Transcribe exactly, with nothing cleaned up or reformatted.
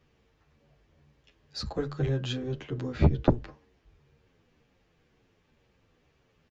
сколько лет живет любовь ютуб